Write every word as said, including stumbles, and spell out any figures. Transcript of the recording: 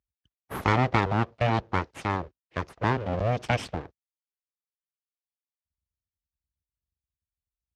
برو دماغ بیاد بچه، حتما نمای چشمه.